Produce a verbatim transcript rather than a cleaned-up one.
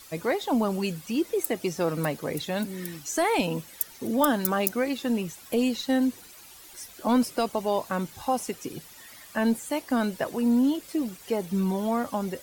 migration when we did this episode on migration, mm. saying, one, migration is ancient, unstoppable, and positive. And second, that we need to get more on the